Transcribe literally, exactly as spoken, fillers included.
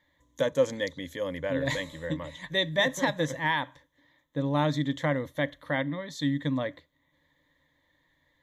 That doesn't make me feel any better. Yeah. Thank you very much. The vets have this app that allows you to try to affect crowd noise. So you can like,